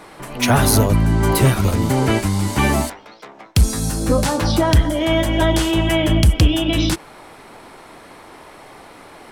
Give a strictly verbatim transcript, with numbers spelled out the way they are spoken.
شهرزاد تهرانی. تو از شهر غریبه